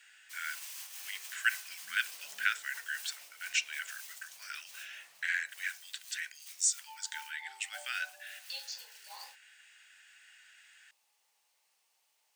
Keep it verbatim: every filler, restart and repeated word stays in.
Uh, we pretty well rivaled Pathfinder groups eventually after, after a while, and we had multiple tables always going, and it was really fun.